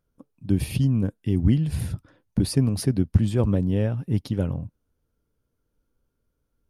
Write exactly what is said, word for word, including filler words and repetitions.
de Finn et Wilf peut s'énoncer de plusieurs manières équivalentes.